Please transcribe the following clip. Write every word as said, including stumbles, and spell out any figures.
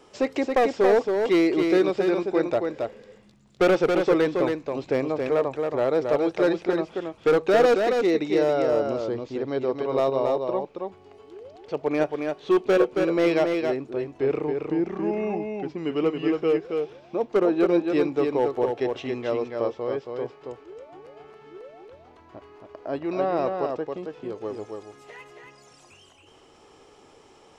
sé qué sé pasó, pasó que, que ustedes no se dieron no cuenta. cuenta. Pero se pero puso lento. lento. Ustedes no, claro, claro, claro, está muy clarísimo. No. Pero claro, es que quería, no sé, no sé irme de otro lado a otro. otro. Se ponía, ponía súper, mega, mega lento. Ay, perro, perro, perro. Casi me ve la vieja. No, pero no, yo no entiendo cómo, por qué chingados pasó esto. esto. Hay una, Hay una puerta, puerta aquí, aquí, huevo, huevo.